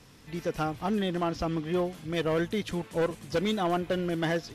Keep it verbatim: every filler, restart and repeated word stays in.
तथा अन्य निर्माण सामग्रियों में रॉयल्टी छूट और जमीन आवंटन में महज